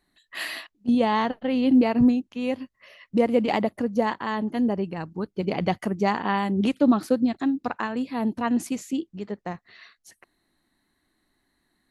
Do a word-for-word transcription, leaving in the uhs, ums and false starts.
Biarin, biar mikir, biar jadi ada kerjaan kan dari gabut jadi ada kerjaan gitu maksudnya kan peralihan transisi gitu tah.